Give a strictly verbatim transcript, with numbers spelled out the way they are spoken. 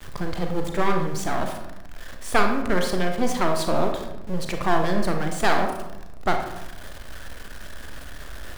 Clint had withdrawn himself. Some person of his household, Mister Collins or myself, but